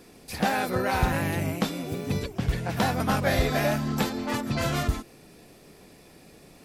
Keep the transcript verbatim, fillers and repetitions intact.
Have a ride, have my baby.